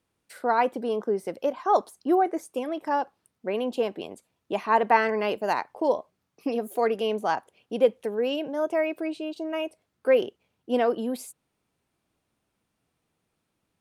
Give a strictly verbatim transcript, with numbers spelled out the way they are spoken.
Try to be inclusive. It helps. You are the Stanley Cup reigning champions. You had a banner night for that. Cool. You have forty games left. You did three military appreciation nights. Great. You know, you